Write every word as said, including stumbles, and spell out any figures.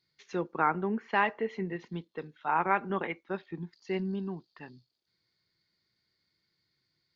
Bis zur Brandungsseite sind es mit dem Fahrrad noch etwa fünfzehn Minuten.